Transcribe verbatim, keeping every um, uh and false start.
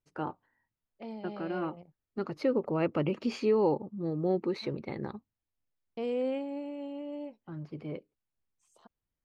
か。えだから、え、なんか中国はやっぱ歴史をもう猛プッシュみたいなええ、感じで。